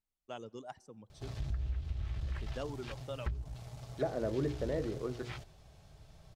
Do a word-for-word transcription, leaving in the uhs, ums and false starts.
على دول احسن ماتشين في دوري الابطال عموما. لا انا بقول السنه دي، قلت